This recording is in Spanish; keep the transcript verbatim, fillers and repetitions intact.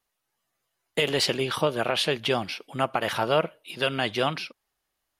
Él es el hijo de Russell Jones, un aparejador, y Donna Jones,